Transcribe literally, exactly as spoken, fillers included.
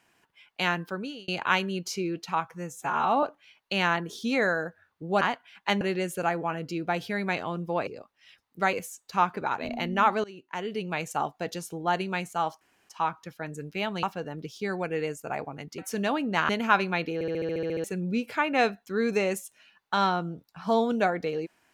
And for me, I need to talk this out and hear what and what it is that I want to do by hearing my own voice, right? Talk about it and not really editing myself, but just letting myself talk to friends and family off of them to hear what it is that I want to do. So knowing that, then having my daily, and we kind of through this um, honed our daily